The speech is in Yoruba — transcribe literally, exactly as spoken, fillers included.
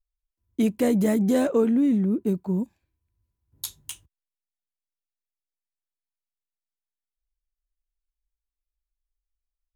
Ìkẹjà jẹ́ olú-ìlú Èkó.